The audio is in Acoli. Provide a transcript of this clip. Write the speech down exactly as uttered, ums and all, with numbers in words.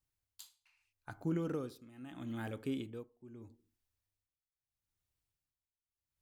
Akulu roz mene onywalo ki i dog kulu.